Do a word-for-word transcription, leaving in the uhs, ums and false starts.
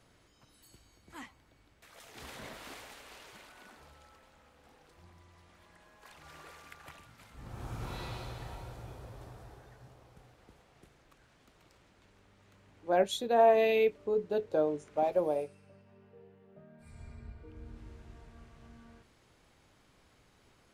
Where should I put the toast, by the way?